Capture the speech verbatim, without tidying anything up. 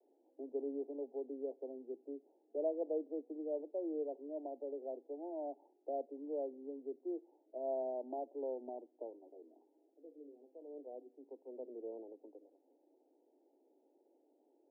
నేను తెలుగుదేశంలో పోటీ చేస్తానని చెప్పి ఎలాగ బయటకు వచ్చింది కాబట్టి ఈ రకంగా మాట్లాడే కార్యక్రమం ట్యాపింగ్ అది అని చెప్పి మాటలో మారుస్తూ ఉన్నాడు ఆయన. అంటే దీని వెనకాల రాజకీయ కుట్ర ఉందని మీరు ఏమైనా అనుకుంటున్నారు?